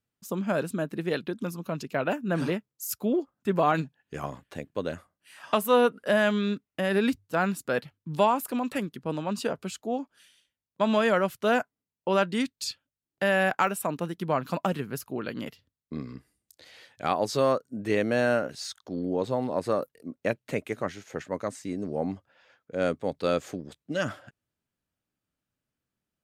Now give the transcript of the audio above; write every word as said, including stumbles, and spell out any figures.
som høres mer trivielt ut, men som kanskje ikke er det, nemlig sko til barn. Ja, tenk på det. Altså, um, lytteren spør, hva skal man tenke på når man kjøper sko? Man må gjøre det ofte, og det er dyrt. Uh, er det sant at ikke barn kan arve sko lenger? Mm. Ja, altså, det med sko og sånn, altså, jeg tenker kanskje først man kan si noe om uh, på en måte foten, ja.